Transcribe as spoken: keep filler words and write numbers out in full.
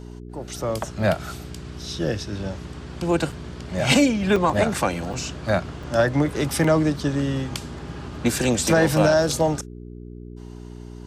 kop staat. Ja. Jezus, ja. Je wordt er ja. helemaal ja. eng van, jongens. Ja, ja ik, moet, ik vind ook dat je die... Die Frings die twee van Duitsland...